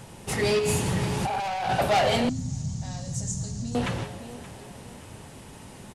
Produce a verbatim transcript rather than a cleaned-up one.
creates uh, a button uh, that says click me.